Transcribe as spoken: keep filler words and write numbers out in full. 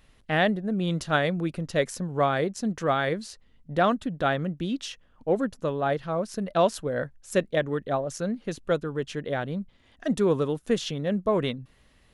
And in the meantime, we can take some rides and drives down to Diamond Beach, over to the lighthouse and elsewhere, said Edward Ellison, his brother Richard adding, and do a little fishing and boating.